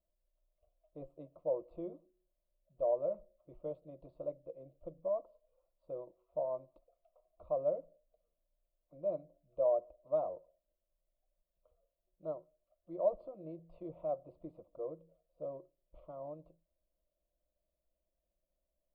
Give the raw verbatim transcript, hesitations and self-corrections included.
is equal to dollar. We first need to select the input box, so font color, and then dot val. Now we also need to have this piece of code, so pound